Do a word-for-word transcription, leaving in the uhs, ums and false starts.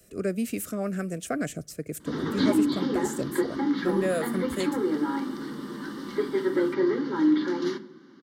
Oder wie viele Frauen haben denn Schwangerschaftsvergiftungen? Wie häufig kommt das denn vor? Von der, von Prä-